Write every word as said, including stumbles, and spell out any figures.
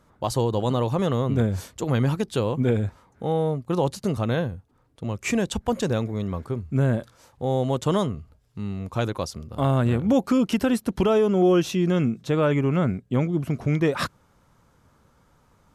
와서 너바나라고 하면은 네. 조금 애매하겠죠. 네. 어 그래도 어쨌든 간에 정말 퀸의 첫 번째 내한 공연인 만큼 네. 어 뭐 저는 음 가야 될 것 같습니다. 아 예. 네. 뭐 그 기타리스트 브라이언 오월 씨는 제가 알기로는 영국의 무슨 공대 학